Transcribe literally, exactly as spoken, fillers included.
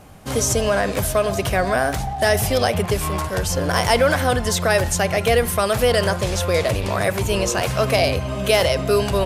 This thing when I'm in front of the camera, that I feel like a different person. I, I don't know how to describe it. It's like I get in front of it and nothing is weird anymore. Everything is like, okay, get it, boom, boom.